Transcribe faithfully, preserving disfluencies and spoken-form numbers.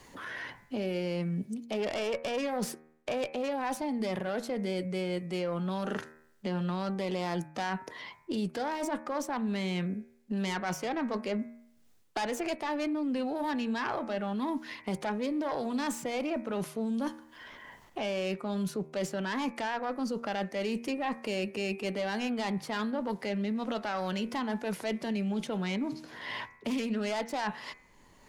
Eh, ellos, ellos hacen derroche de, de, de honor, de honor, de lealtad, y todas esas cosas me, me apasionan porque parece que estás viendo un dibujo animado, pero no, estás viendo una serie profunda eh, con sus personajes, cada cual con sus características que, que, que te van enganchando, porque el mismo protagonista no es perfecto ni mucho menos. Inuyasha